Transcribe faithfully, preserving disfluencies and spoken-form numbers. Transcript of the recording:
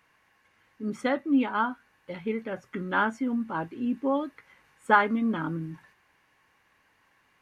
Im selben Jahr erhielt das Gymnasium Bad Iburg seinen Namen.